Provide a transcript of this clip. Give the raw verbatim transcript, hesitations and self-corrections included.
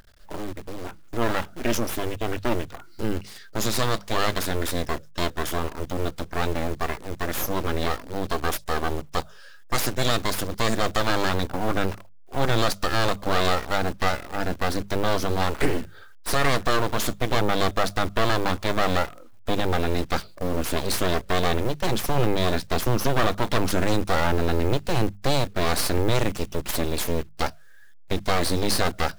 Onko tuolla noilla resursseilla, mitä me toimitaan? Mm. No sä sanotkin aikaisemmin siitä, että T P S on, on tunnettu brändi ympäri, ympäri Suomen ja muuta vastaavaa, mutta tässä tilanteessa, kun tehdään tavallaan niin kuin uuden, uudenlaista alkua ja lähdetään, lähdetään sitten nousemaan sarjataulukossa pidemmälle ja päästään pelaamaan keväällä pidemmälle niitä kuuluisia isoja pelejä, niin miten sun mielestä, sun syvällä kokemuksen rinta-äänellä, niin miten T P S:n merkityksellisyyttä pitäisi lisätä